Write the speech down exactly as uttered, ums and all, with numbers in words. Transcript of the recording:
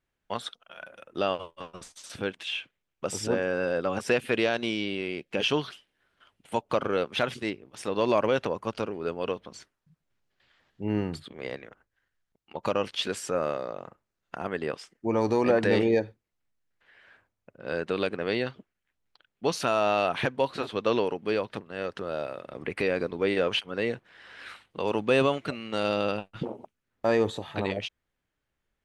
مصر؟ آه، لا ما سافرتش. بس باسبور. آه، لو هسافر يعني كشغل، بفكر مش عارف ليه، بس لو دولة عربية تبقى قطر والإمارات مثلا. امم. بس يعني ما قررتش لسه أعمل إيه أصلا. ولو دولة أنت إيه؟ أجنبية؟ آه، دولة أجنبية. بص، أحب أكتر تبقى دولة أوروبية أكتر من هي تبقى أمريكية جنوبية أو شمالية. لو أوروبية بقى ممكن آه، أيوة صح، أنا ممكن معاك. إيه؟